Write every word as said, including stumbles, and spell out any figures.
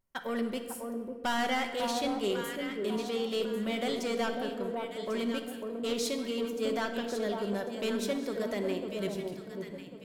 Olympics, para Asian games എന്നിവയിലെ medal ജേതാക്കൾക്കും Olympics, Asian games ജേതാക്കൾക്ക് നൽകുന്ന pension തുക തന്നെ ലഭിക്കും.